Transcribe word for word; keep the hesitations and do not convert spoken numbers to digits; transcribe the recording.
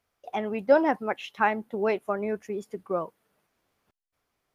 and we don't have much time to wait for new trees to grow.